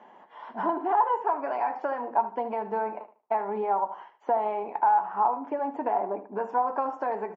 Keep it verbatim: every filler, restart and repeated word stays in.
That is something actually I'm, I'm thinking of doing a reel saying uh, how I'm feeling today. Like this roller coaster is